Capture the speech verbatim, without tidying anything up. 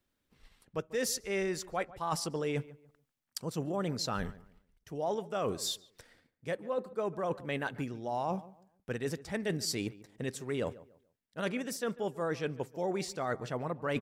But this is quite possibly, well, it's a warning sign to all of those. Get woke, go broke may not be law, but it is a tendency, and it's real. And I'll give you the simple version before we start, which I want to break